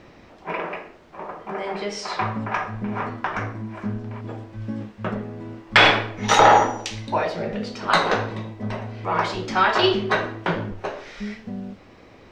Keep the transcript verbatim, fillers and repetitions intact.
And then just always remember to tighten. Righty tighty.